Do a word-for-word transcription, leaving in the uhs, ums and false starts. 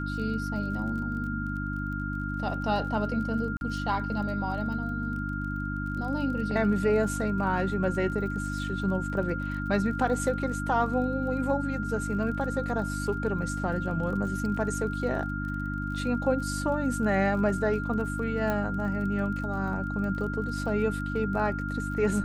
de sair, não... não... T- t- tava tentando puxar aqui na memória, mas não... Não lembro de... É, me veio essa imagem, mas aí eu teria que assistir de novo pra ver. Mas me pareceu que eles estavam envolvidos, assim. Não me pareceu que era super uma história de amor, mas assim, me pareceu que é... tinha condições, né? Mas daí, quando eu fui a... na reunião que ela comentou tudo isso aí, eu fiquei, bah, que tristeza.